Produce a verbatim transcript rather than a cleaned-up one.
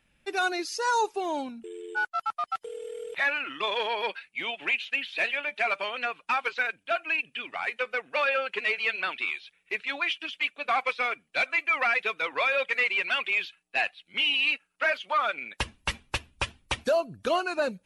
On his cell phone. Hello, you've reached the cellular telephone of Officer Dudley Do-Right of the Royal Canadian Mounties. If you wish to speak with Officer Dudley Do-Right of the Royal Canadian Mounties, that's me, press one. Doggone it, I'm